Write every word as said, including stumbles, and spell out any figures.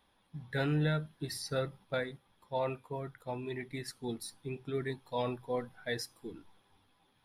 Dunlap is served by Concord Community Schools, including Concord High School.